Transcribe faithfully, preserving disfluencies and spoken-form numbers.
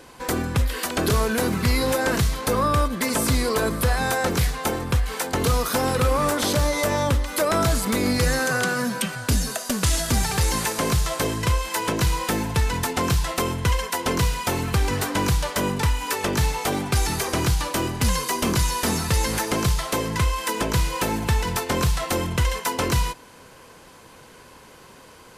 То любила, то бесила так, то хорошая, то змея.